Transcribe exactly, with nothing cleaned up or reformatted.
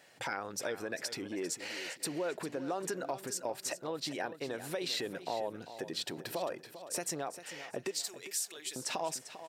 pounds over the next two years to work with the London Office of Technology and Innovation on the digital divide, setting up a digital exclusion task